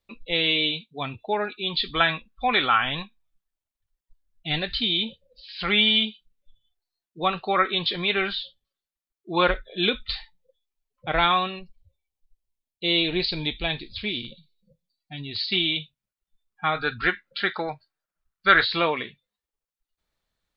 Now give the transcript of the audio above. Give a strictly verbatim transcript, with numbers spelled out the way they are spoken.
a one quarter inch blank polyline and a T, three one quarter inch emitters were looped around a recently planted tree, and you see how the drip trickle very slowly.